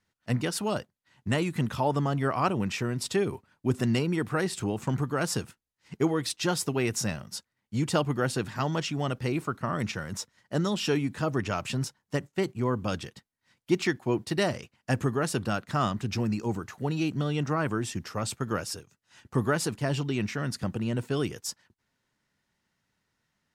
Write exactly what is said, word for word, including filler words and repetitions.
And guess what? Now you can call them on your auto insurance too with the Name Your Price tool from Progressive. It works just the way it sounds. You tell Progressive how much you want to pay for car insurance, and they'll show you coverage options that fit your budget. Get your quote today at Progressive dot com to join the over twenty-eight million drivers who trust Progressive. Progressive Casualty Insurance Company and Affiliates.